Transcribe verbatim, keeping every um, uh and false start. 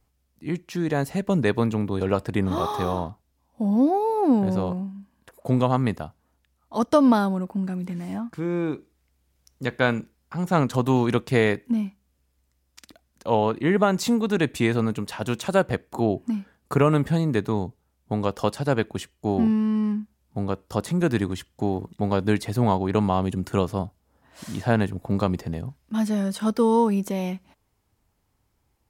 일주일에 한 세 번, 네 번 정도 연락드리는 것 같아요. 오. 그래서 공감합니다. 어떤 마음으로 공감이 되나요? 그 약간 항상 저도 이렇게 네. 어, 일반 친구들에 비해서는 좀 자주 찾아뵙고 네. 그러는 편인데도 뭔가 더 찾아뵙고 싶고 음. 뭔가 더 챙겨드리고 싶고 뭔가 늘 죄송하고 이런 마음이 좀 들어서 이 사연에 좀 공감이 되네요. 맞아요. 저도 이제